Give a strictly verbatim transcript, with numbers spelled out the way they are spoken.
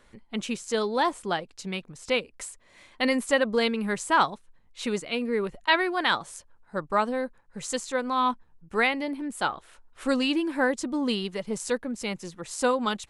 and she's still less likely to make mistakes. And instead of blaming herself, she was angry with everyone else, her brother, her sister-in-law, Brandon himself, for leading her to believe that his circumstances were so much